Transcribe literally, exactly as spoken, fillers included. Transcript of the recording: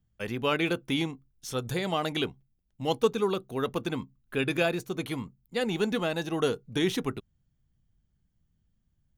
പരിപാടിയുടെ തീം ശ്രദ്ധേയമാണെങ്കിലും മൊത്തത്തിലുള്ള കുഴപ്പത്തിനും കെടുകാര്യസ്ഥതയ്ക്കും ഞാൻ ഇവന്റ് മാനേജരോട് ദേഷ്യപ്പെട്ടു.